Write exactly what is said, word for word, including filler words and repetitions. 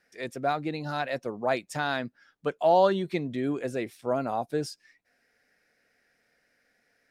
It's about getting hot at the right time, but all you can do as a front office